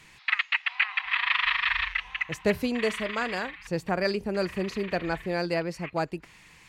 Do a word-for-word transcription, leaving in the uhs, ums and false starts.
Este fin de semana se está realizando el Censo Internacional de Aves Acuáticas